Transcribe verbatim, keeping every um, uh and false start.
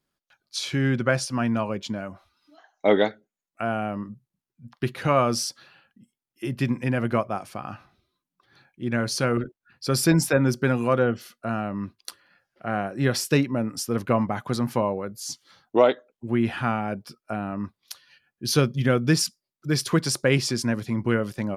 To the best of my knowledge, no. Okay. Um, because it didn't, it never got that far. You know, so so since then, there's been a lot of um, uh, you know statements that have gone backwards and forwards. Right. We had um, so you know this this Twitter Spaces and everything blew everything up.